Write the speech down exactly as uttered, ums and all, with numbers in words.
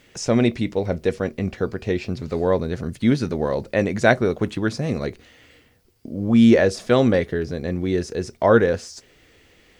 so many people have different interpretations of the world and different views of the world. And exactly like what you were saying, like we as filmmakers and, and we as, as artists,